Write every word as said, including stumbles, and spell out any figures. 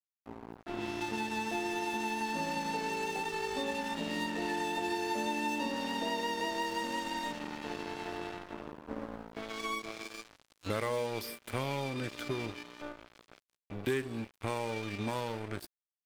در آستان تو دل پایمال